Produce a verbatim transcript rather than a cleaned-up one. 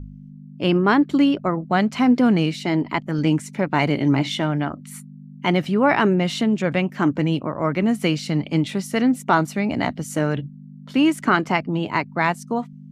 a monthly or one-time donation at the links provided in my show notes. And if you are a mission-driven company or organization interested in sponsoring an episode, please contact me at gradschool